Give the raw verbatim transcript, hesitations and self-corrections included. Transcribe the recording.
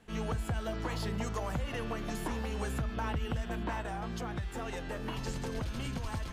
You a celebration, you gon' hate it when you see me with somebody living better. I'm trying to tell you that me just doing me gon' have